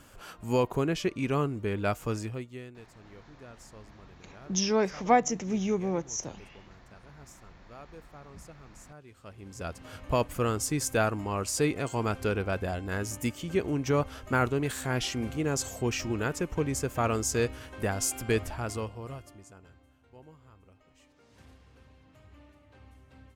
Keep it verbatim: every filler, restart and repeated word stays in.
واکنش ایران به لفاظی‌های نتانیاهو در سازمان ملل جای хватит выёбываться. و به فرانسه هم سری خواهیم زد. پاپ فرانسیس در مارسی اقامت داره و در نزدیکی اونجا مردمی خشمگین از خشونت پلیس فرانسه دست به تظاهرات میزنن. با ما همراه